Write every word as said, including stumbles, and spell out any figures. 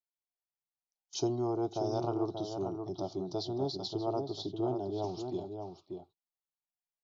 Soinu oreka ederra lortu zuen, eta fintasunez azpimarratu zituen area guztiak.